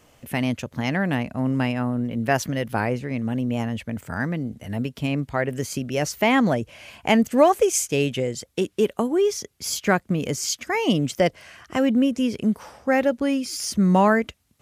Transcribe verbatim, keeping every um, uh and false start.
financial planner, and I own my own investment advisory and money management firm, and, and I became part of the C B S family. And through all these stages, it, it always struck me as strange that I would meet these incredibly smart,